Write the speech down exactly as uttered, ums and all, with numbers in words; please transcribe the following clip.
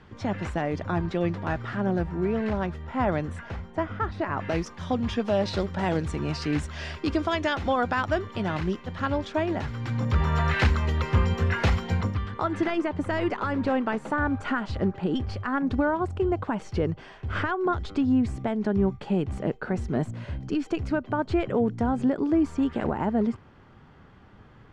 Each episode, I'm joined by a panel of real-life parents to hash out those controversial parenting issues. You can find out more about them in our Meet the Panel trailer. On today's episode, I'm joined by Sam, Tash and Peach, and we're asking the question, how much do you spend on your kids at Christmas? Do you stick to a budget, or does little Lucy get whatever